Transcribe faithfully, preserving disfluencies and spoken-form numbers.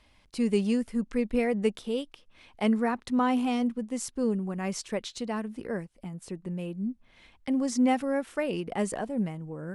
To the youth who prepared the cake and wrapped my hand with the spoon when I stretched it out of the earth, answered the maiden, and was never afraid as other men were.